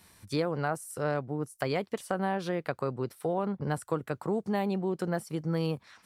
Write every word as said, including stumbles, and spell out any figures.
где у нас будут стоять персонажи, какой будет фон, насколько крупно они будут у нас видны.